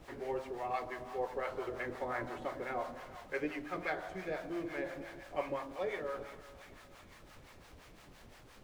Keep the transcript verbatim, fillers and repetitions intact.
boards for a while, do floor presses or inclines or something else. And then you come back to that movement a month later,